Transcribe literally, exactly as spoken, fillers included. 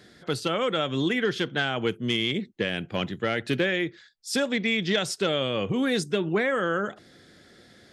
Episode of Leadership Now with me, Dan Pontefract. Today, Sylvie Di Giusto, who is the wearer